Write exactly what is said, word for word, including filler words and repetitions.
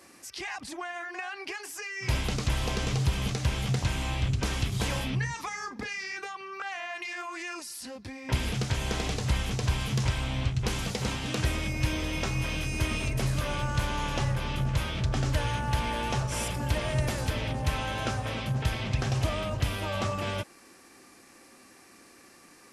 It's kept where none can see. You'll never be the man you used to be.